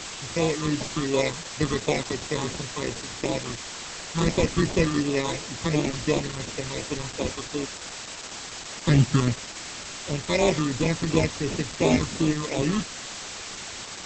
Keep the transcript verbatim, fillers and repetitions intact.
Before it leads to uh, bigger conflict centers someplace in Saturn. Mike, I appreciate you, uh, you put all this done in this method and processes. Thank you. And for all of you, don't forget to subscribe to our YouTube